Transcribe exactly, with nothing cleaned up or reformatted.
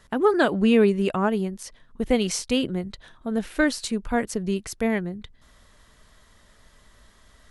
I will not weary the audience with any statement on the first two parts of the experiment.